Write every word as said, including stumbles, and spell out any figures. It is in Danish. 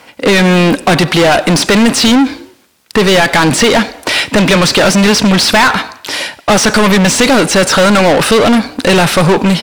Øhm, og det bliver en spændende time. Det vil jeg garantere. Den bliver måske også en lille smule svær. Og så kommer vi med sikkerhed til at træde nogle over fødderne, eller forhåbentlig